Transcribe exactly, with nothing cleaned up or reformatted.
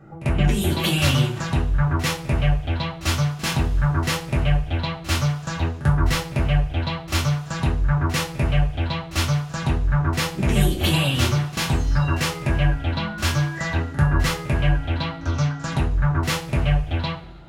Video game.